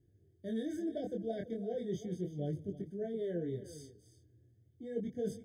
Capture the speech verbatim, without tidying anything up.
And it isn't about the black and white issues of life, but the gray areas. You know, because